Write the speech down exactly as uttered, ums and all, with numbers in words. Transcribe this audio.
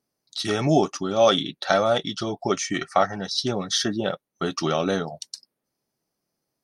节目主要以台湾一周过去发生的新闻事件为主要内容。